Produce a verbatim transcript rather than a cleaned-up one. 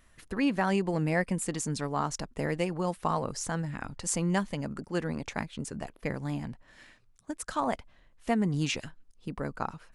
If three valuable American citizens are lost up there, they will follow somehow, to say nothing of the glittering attractions of that fair land. Let's call it Feminesia," he broke off.